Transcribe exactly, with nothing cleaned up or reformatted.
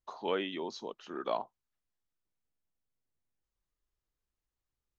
可以有所知道。